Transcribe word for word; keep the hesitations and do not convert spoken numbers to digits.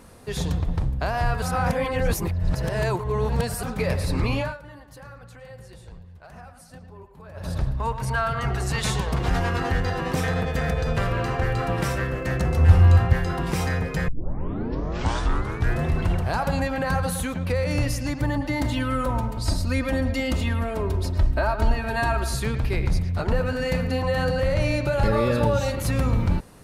I have a siren to will miss a guess. Me, I'm in a time of transition. I have a simple request. Hope it's not an imposition. I've been living out of a suitcase, sleeping in dingy rooms, sleeping in dingy rooms. I've been living out of a suitcase. I've never lived in L A, but I've always wanted to.